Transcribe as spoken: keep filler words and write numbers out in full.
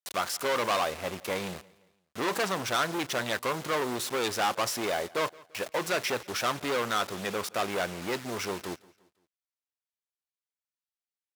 Svah skóroval aj Harry Kane. Dôkazom, že Angličania kontrolujú svoje zápasy je aj to, že od začiatku šampionátu nedostali ani jednu žltú